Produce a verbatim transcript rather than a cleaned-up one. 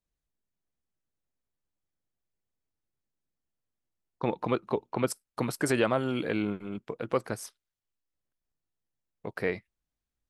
¿Cómo, cómo, cómo, cómo es, cómo es que se llama el, el, po- el podcast? Ok.